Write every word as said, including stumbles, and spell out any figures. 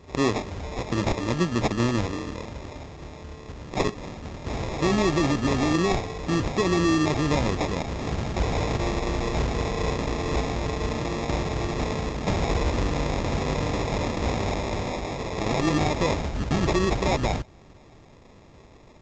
Кому выгодна война и что на ней наживается? Война то, больше не правда.